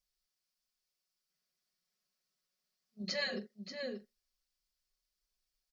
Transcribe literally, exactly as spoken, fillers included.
Deux, deux.